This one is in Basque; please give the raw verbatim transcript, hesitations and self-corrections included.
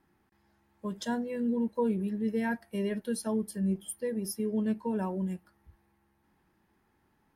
Otxandio inguruko ibilbideak ederto ezagutzen dituzte biciguneko lagunek.